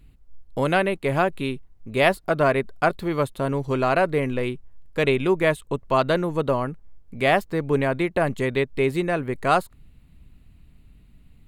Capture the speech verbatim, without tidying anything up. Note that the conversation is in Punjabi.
ਉਨ੍ਹਾਂ ਨੇ ਕਿਹਾ ਕਿ ਗੈਸ ਅਧਾਰਿਤ ਅਰਥਵਿਵਸਥਾ ਨੂੰ ਹੁਲਾਰਾ ਦੇਣ ਲਈ ਘਰੇਲੂ ਗੈਸ ਉਤਪਾਦਨ ਨੂੰ ਵਧਾਉਣ, ਗੈਸ ਦੇ ਬੁਨਿਆਦੀ ਢਾਂਚੇ ਦੇ ਤੇਜ਼ੀ ਨਾਲ ਵਿਕਾਸ